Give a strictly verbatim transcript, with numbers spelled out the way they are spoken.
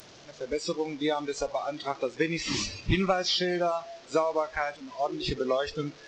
eine Verbesserung. Wir haben deshalb beantragt, dass wenigstens Hinweisschilder, Sauberkeit und ordentliche Beleuchtung